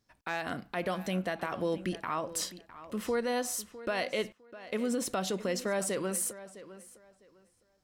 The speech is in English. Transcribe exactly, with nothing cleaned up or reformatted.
Um, I don't think that that will be out before this, but it it was a special place for us. It was